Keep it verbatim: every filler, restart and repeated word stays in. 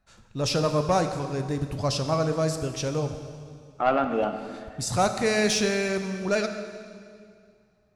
לשלב הבא, היא כבר די בטוחה. שמרה לווייסברג, שלום. אהלן, ליאן. משחק שאולי רק...